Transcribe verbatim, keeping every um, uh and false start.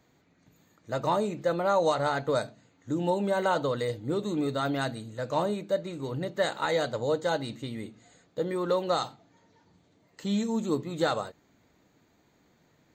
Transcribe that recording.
Lagongi Tamara Wara Atwa, Lumomia Ladole, Mudu Mudamiadi, Lagongi Tatigo, Neta Aya the Vocha di Piwi, the Mulonga, Ki Uju Pujaba.